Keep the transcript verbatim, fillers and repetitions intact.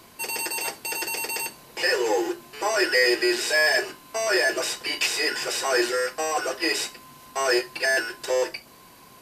Hello, my name is Sam. I am a speech synthesizer artist. I can talk.